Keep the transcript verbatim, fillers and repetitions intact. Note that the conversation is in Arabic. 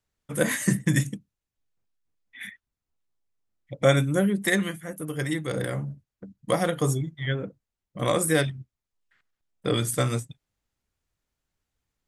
انا دماغي بترمي في حتت غريبة يا عم. بحر قزوين يا جدع. انا قصدي يعني. طب استنى استنى.